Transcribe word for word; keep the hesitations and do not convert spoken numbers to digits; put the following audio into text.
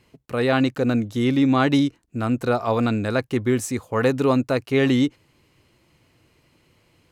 ಪ್ರಯಾಣಿಕನನ್ ಗೇಲಿ ಮಾಡಿ ನಂತ್ರ ಅವನನ್ ನೆಲಕ್ಕೆ ಬೀಳ್ಸಿ ಹೊಡೆದ್ರು ಅಂತ ಕೇಳಿ